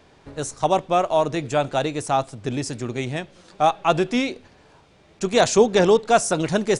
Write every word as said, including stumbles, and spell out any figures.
इस खबर पर और अधिक जानकारी के साथ दिल्ली से जुड़ गई हैं अदिति। चूंकि अशोक गहलोत का संगठन के